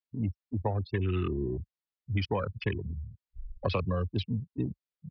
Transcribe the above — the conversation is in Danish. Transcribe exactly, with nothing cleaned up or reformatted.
i, i forhold til historiefortællingen og sådan noget. Det, det,